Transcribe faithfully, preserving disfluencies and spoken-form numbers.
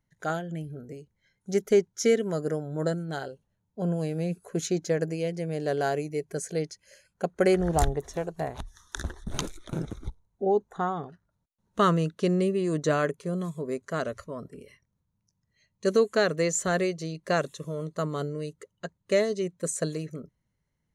ਕਾਹਲ ਨਹੀਂ ਹੁੰਦੀ, ਜਿੱਥੇ ਚਿਰ ਮਗਰੋਂ ਮੁੜਨ ਨਾਲ ਉਹਨੂੰ ਇਵੇਂ ਖੁਸ਼ੀ ਚੜ੍ਹਦੀ ਹੈ ਜਿਵੇਂ ਲਲਾਰੀ ਦੇ ਤਸਲੇ 'ਚ ਕੱਪੜੇ ਨੂੰ ਰੰਗ ਚੜ੍ਹਦਾ ਹੈ। ਉਹ ਥਾਂ ਭਾਵੇਂ ਕਿੰਨੀ ਵੀ ਉਜਾੜ ਕਿਉਂ ਨਾ ਹੋਵੇ ਘਰ ਰਖਵਾਉਂਦੀ ਹੈ। ਜਦੋਂ ਘਰ ਦੇ ਸਾਰੇ ਜੀਅ ਘਰ 'ਚ ਹੋਣ ਤਾਂ ਮਨ ਨੂੰ ਇੱਕ ਅਕਹਿ ਜਿਹੀ ਤਸੱਲੀ ਹੁੰਦੀ।